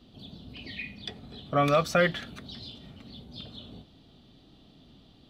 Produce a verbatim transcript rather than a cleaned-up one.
From the upside,